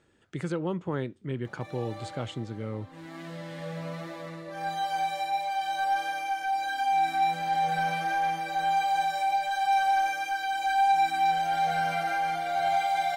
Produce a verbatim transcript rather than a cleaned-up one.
Because at one point, maybe a couple discussions ago,